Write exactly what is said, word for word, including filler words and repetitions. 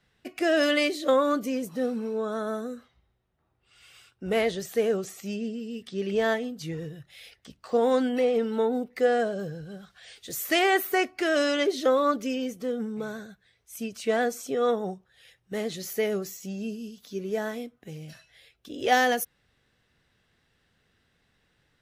Que les gens disent de moi, mais je sais aussi qu'il y a un Dieu qui connaît mon cœur. Je sais ce que les gens disent de ma situation, mais je sais aussi qu'il y a un Père qui a la